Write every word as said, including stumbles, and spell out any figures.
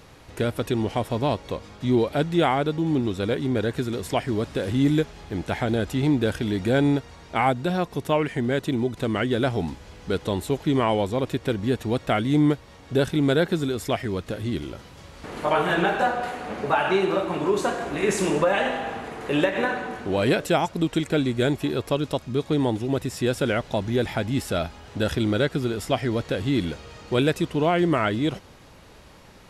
كافة المحافظات يؤدي عدد من نزلاء مراكز الإصلاح والتأهيل امتحاناتهم داخل لجان أعدها قطاع الحماية المجتمعية لهم بالتنسيق مع وزارة التربية والتعليم داخل مراكز الإصلاح والتأهيل. طبعا هنا المادة وبعدين رقم جلوسك لاسم مباعد اللجنة. ويأتي عقد تلك اللجان في إطار تطبيق منظومة السياسة العقابية الحديثة داخل مراكز الإصلاح والتأهيل والتي تراعي معايير